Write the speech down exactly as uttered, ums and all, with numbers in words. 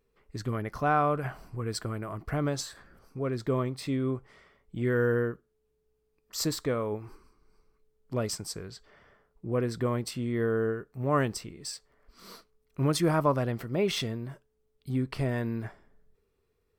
is going to cloud, what is going to on-premise, what is going to your Cisco licenses, what is going to your warranties. And once you have all that information, you can